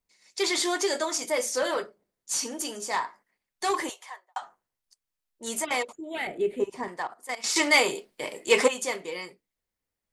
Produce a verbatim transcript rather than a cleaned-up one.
就是说这个东西在所有情景下都可以看到，你在户外也可以看到，在室内也也可以见别人